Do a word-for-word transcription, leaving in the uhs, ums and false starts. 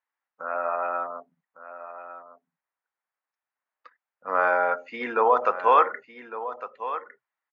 آه آه آه في اللي هو تتار في اللي هو تتار